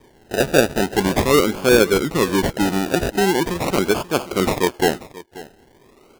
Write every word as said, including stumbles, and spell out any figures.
Wasser von Polizei und Feuerwehr übergeben, entstehen unter Stand des Stadttransports.